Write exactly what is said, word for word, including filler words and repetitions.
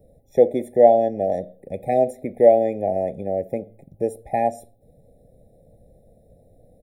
show keeps growing, uh, accounts keep growing. Uh, you know, I think this past